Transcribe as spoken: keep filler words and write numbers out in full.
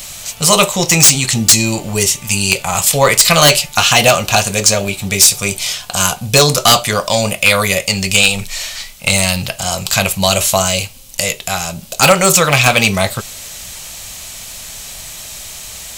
There's a lot of cool things that you can do with the uh, fort. It's kind of like a hideout in Path of Exile where you can basically uh, build up your own area in the game and um, kind of modify it. Uh, I don't know if they're going to have any micro...